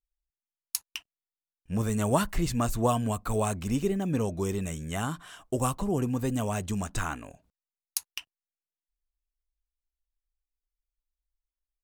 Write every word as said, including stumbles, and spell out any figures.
Muthenya wa Christmas wa mwaka wa ngiri igĩrĩ na mĩrongo ĩrĩ na inya ugakorwo uri muthenya wa Jumatano.